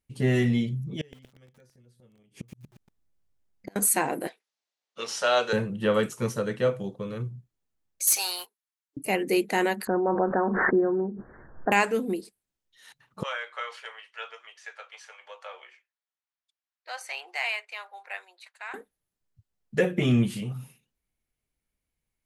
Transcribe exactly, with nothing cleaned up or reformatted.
Kelly. E aí, como é que tá sendo a sua noite? Cansada. Cansada? Já vai descansar daqui a pouco, né? Sim. Quero deitar na cama, botar um filme pra dormir. Qual é, qual é o filme pra dormir que você tá pensando em botar hoje? Tô sem ideia. Tem algum pra me indicar? Depende.